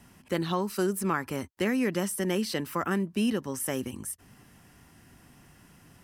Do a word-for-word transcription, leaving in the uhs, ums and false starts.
Then Whole Foods Market. They're your destination for unbeatable savings.